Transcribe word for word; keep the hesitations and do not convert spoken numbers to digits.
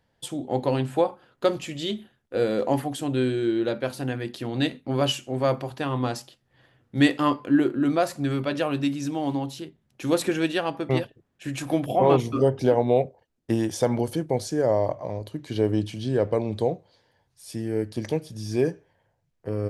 où, encore une fois, comme tu dis, euh, en fonction de la personne avec qui on est, on va, ch- on va porter un masque. Mais un, le, le masque ne veut pas dire le déguisement en entier. Tu vois ce que je veux dire un peu, Pierre? Tu, tu comprends Non, ma... je vois clairement. Et ça me refait penser à, à un truc que j'avais étudié il n'y a pas longtemps. C'est euh, quelqu'un qui disait